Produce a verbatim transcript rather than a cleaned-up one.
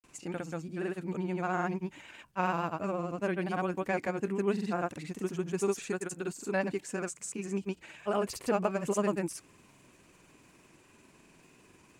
s tím rozdíly v odměňování a ta rodinná politika je velmi důležitá, takže ty služby jsou široce dostupné na těch severských zemích, ale třeba ve Slovensku.